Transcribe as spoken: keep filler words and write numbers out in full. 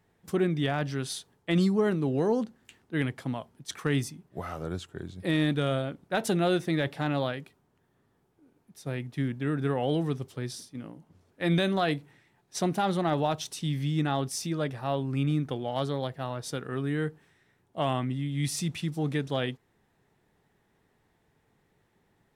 put in the address anywhere in the world, they're going to come up. It's crazy. Wow, that is crazy. And uh, that's another thing that kind of like, it's like, dude, they're they're all over the place, you know. And then like sometimes when I watch T V and I would see like how lenient the laws are, like how I said earlier, um, you, you see people get like,